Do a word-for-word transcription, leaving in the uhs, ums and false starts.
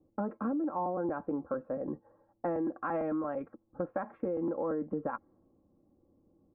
like, I'm an all or nothing person, and I am like perfection or disaster.